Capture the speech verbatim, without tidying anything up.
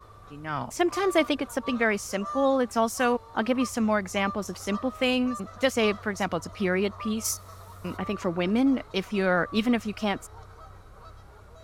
You know, sometimes I think it's something very simple. It's also, I'll give you some more examples of simple things. Just say, for example, it's a period piece. I think for women, if you're, even if you can't